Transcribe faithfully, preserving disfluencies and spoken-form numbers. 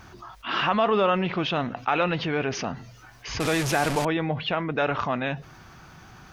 همه رو دارن میکشن. الانه که برسن. صدای ضربه های محکم به در خانه